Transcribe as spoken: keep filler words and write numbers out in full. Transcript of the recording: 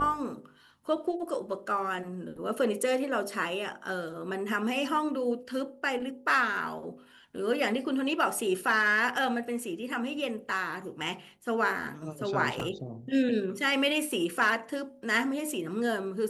องควบคู่กับอุปกรณ์หรือว่าเฟอร์นิเจอร์ที่เราใช้อ่ะเออมันทำให้ห้องดูทึบไปหรือเปล่าหรือว่าอย่างที่คุณโทนี่บอกสีฟ้าเออมันเป็นสีที่ทำให้เย็นตาถูกไหมสว่างเออใช่สวัยใช่ใช่อืมใช่ไม่ได้สีฟ้าทึบนะไม่ใช่สีน้ำเงินคือ